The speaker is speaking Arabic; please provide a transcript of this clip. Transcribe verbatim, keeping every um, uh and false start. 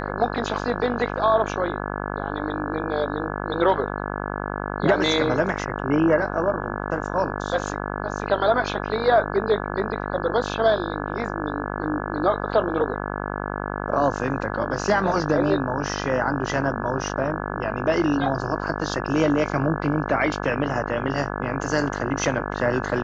ممكن شخصيه بندكت اقرب شويه يعني من من من من روبرت لا بس يعني. كملامح شكليه لا برضه مختلف خالص. بس بس كملامح شكليه بندكت بندكت كان بيربس شبه الانجليز من من من اكتر من روبرت. اه فهمتك. اه بس يعني ماهوش جميل، ماهوش عنده شنب، ماهوش فاهم يعني باقي المواصفات حتى الشكليه اللي هي كان ممكن انت عايز تعملها تعملها يعني. انت سهل تخليه بشنب، سهل تخليه